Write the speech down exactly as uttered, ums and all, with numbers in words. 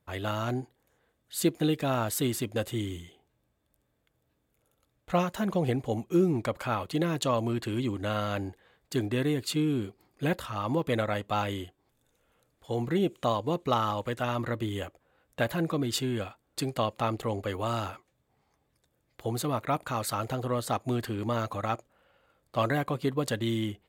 ไอล้านสิบนาฬิกาสี่สิบนาทีพระท่านคงเห็นผมอึ้งกับข่าวที่หน้าจอมือถืออยู่นานจึงได้เรียกชื่อและถามว่าเป็นอะไรไปผมรีบตอบว่าเปล่าไปตามระเบียบแต่ท่านก็ไม่เชื่อจึงตอบตามตรงไปว่าผมสมัครรับข่าวสารทางโทรศัพท์มือถือมาขอรับตอนแรกก็คิดว่าจะดี